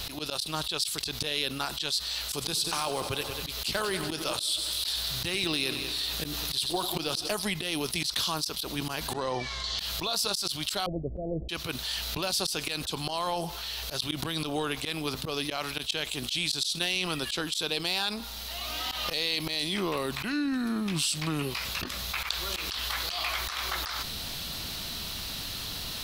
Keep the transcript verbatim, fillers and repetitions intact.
with us, not just for today and not just for this hour, but it would be carried with us daily and, and just work with us every day with these concepts that we might grow. Bless us as we travel to fellowship, and bless us again tomorrow as we bring the word again with Brother Yadrnicek in Jesus' name. And the church said amen. Amen. Amen. You are dismissed.